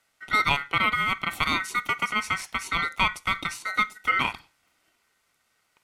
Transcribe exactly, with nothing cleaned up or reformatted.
Cada empresa prefereix totes les especialitats del que sigui titular.